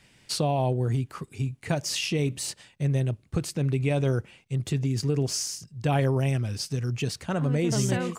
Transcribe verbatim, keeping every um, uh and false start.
saw where he he cuts shapes and then puts them together into these little dioramas that are just kind of oh, amazing. So